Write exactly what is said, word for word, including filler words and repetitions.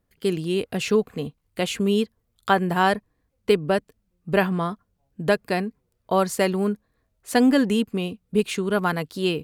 کے لیے اشوک نے کشمیر، قندھار، تبت، برہما، دکن اور سیلون سنگلدیپ میں بھکشو روانہ کیے ۔